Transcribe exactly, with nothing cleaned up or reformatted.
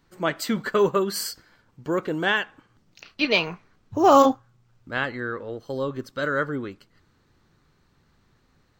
my two co-hosts, Brooke and Matt. Evening. Hello. Matt, your old hello gets better every week.